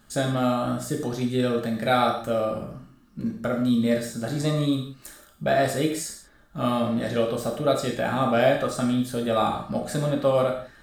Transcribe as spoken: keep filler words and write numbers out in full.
jsem si pořídil tenkrát první N I R S zařízení B S X. Měřilo to saturaci T H B, to samé, co dělá Moxy monitor,